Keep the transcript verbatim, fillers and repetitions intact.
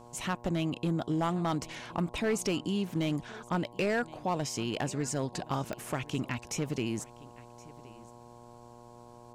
is happening in Longmont on Thursday evening on air quality as a result of fracking activities.